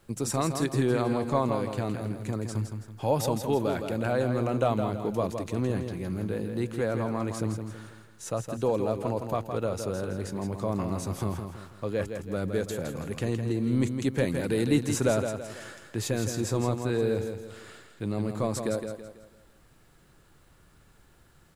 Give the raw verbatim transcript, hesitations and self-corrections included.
Intressant hur amerikaner kan, kan liksom ha sån påverkan. Det här är mellan Danmark och Baltikum egentligen, men det, likväl har man liksom satt dollar på något papper där, så är det liksom amerikanerna som har, har rätt att börja bötfälla. Det kan ju bli mycket pengar. Det är lite sådär, det känns ju som att eh, den amerikanska